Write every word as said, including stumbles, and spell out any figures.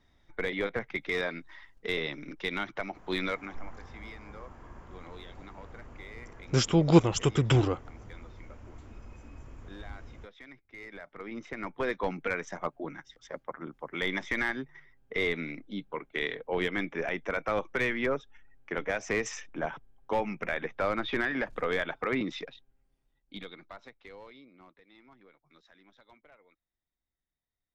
pero hay otras que quedan, eh, que no estamos pudiendo, no estamos recibiendo, y bueno, y algunas otras que... Да что угодно, что ты дура. La situación es que la provincia no puede comprar esas vacunas, o sea, por, por ley nacional, eh, y porque obviamente hay tratados previos, que lo que hace es las compra el Estado Nacional y las provee a las provincias. Y lo que nos pasa es que hoy no tenemos, y bueno, cuando salimos a comprar... Bueno,